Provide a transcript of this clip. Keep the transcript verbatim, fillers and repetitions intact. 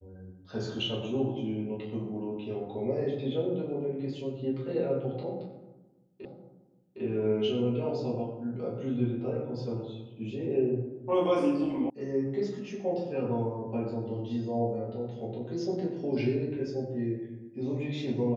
presque chaque jour du notre boulot qui est en commun. Et je t'ai jamais demandé une question qui est très importante. Et, euh, j'aimerais bien en savoir plus, à plus de détails concernant ce sujet. Ouais, vas-y, dis-moi. Et, et qu'est-ce que tu comptes faire dans, par exemple, dans dix ans, vingt ans, trente ans? Quels sont tes projets? Quels sont tes, tes objectifs dans